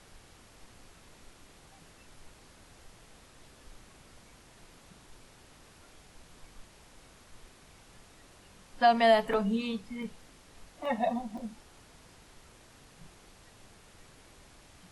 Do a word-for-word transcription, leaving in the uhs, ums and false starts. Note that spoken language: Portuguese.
Tome Electro Hit.